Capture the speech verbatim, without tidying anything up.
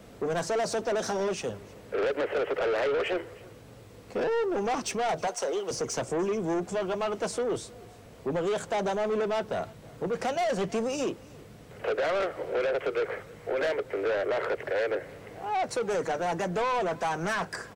הוא מנסה לעשות עליך רושם. באמת מנסה לעשות עליי רושם? כן, הוא מה, תשמע, אתה צעיר וסקספולי והוא כבר גמר את הסוס. הוא מריח את האדמה מלמטה. הוא מקנה, זה טבעי. אתה יודע מה? הוא אולי צודק. הוא אולי, אתה יודע, לחץ כאלה. אה, צודק, אתה גדול, אתה ענק.